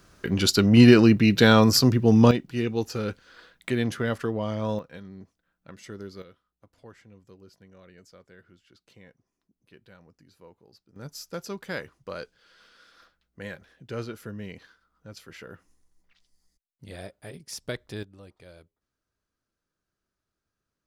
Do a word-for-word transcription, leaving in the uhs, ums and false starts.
and just immediately beat down. Some people might be able to get into after a while, and I'm sure there's a, a portion of the listening audience out there who just can't get down with these vocals, and that's that's okay. But man, it does it for me, that's for sure. Yeah, I expected like a